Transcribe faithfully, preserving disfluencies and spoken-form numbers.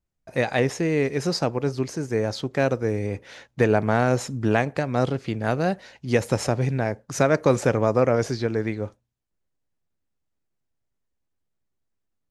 eh, a ese, esos sabores dulces de azúcar de, de la más blanca, más refinada, y hasta saben a, sabe a conservador, a veces yo le digo.